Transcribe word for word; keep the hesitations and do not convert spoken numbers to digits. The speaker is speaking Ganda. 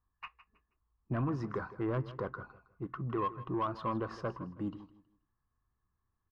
Namuziga eya kitaka etudde wakati wa nsonda ssatu bbiri.